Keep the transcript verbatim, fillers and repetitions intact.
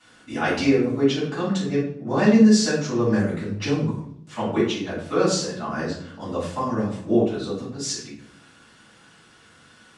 the idea of which had come to him while in the Central American jungle, from which he had first set eyes on the far-off waters of the Pacific.